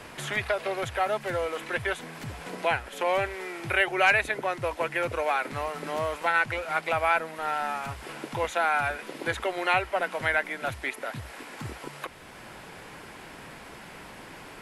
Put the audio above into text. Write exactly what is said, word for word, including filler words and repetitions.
Suiza todo es caro, pero los precios, bueno, son regulares en cuanto a cualquier otro bar, no, no os van a clavar una cosa descomunal para comer aquí en las pistas.